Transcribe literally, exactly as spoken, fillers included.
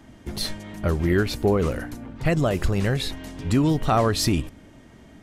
a rear spoiler, headlight cleaners, dual power seat,